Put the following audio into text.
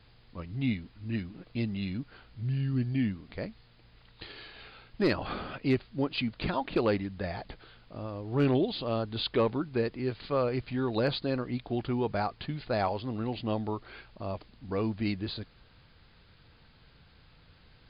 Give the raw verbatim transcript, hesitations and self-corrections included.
Or new, new, N U, new and new, okay? Now, if once you've calculated that, uh, Reynolds uh, discovered that if uh, if you're less than or equal to about two thousand, the Reynolds number, uh, rho v, this is